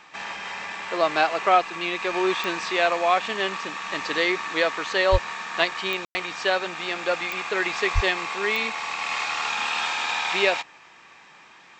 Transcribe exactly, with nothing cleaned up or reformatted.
Hello, Matt Lacrosse of Munich Evolution in Seattle, Washington, and today we have for sale nineteen ninety-seven B M W E thirty-six M three V F